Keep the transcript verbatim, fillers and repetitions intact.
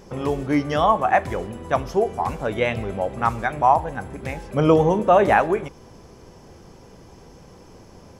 Mình luôn ghi nhớ và áp dụng trong suốt khoảng thời gian mười một năm gắn bó với ngành fitness. Mình luôn hướng tới giải quyết những